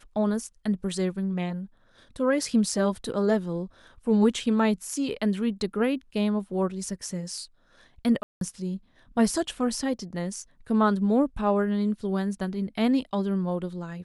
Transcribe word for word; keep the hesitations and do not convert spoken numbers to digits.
honest and persevering man, to raise himself to a level from which he might see and read the great game of worldly success, and honestly, by such farsightedness, command more power and influence than in any other mode of life.